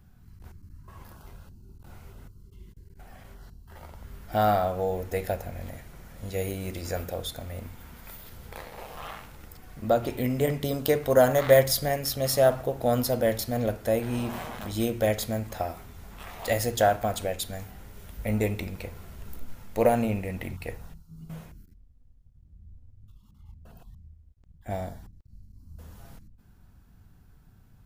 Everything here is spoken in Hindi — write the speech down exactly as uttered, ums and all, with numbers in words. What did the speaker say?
हाँ वो देखा था मैंने, यही रीज़न था उसका मेन। बाकी इंडियन टीम के पुराने बैट्समैन में से आपको कौन सा बैट्समैन लगता है कि ये बैट्समैन था? ऐसे चार पांच बैट्समैन इंडियन टीम के, पुरानी इंडियन टीम के। हाँ